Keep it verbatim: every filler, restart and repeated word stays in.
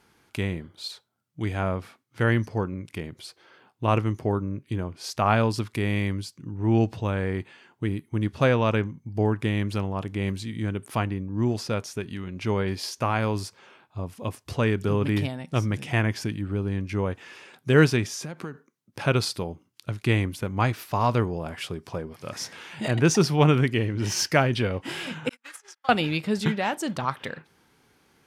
games. We have very important games, a lot of important, you know, styles of games, rule play. We, when you play a lot of board games and a lot of games, you, you end up finding rule sets that you enjoy, styles of, of playability, mechanics. of mechanics that you really enjoy. There is a separate pedestal of games that my father will actually play with us. And this is one of the games, is Skyjo. This is funny because your dad's a doctor.